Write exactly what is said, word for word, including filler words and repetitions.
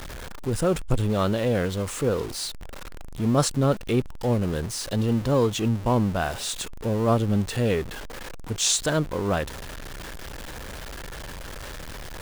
without putting on airs or frills. You must not ape ornaments, and indulge in bombast or rhodomontade, which stamp aright